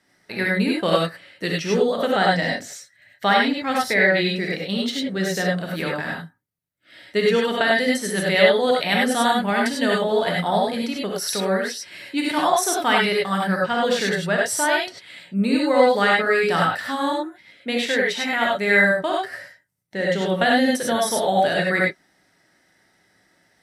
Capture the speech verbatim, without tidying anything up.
Your new book, The Jewel of Abundance, Finding Prosperity Through the Ancient Wisdom of Yoga. The Jewel of Abundance is available at Amazon, Barnes and Noble, and all indie bookstores. You can also find it on her publisher's website, new world library dot com. Make sure to check out their book, The Jewel of Abundance, and also all the other great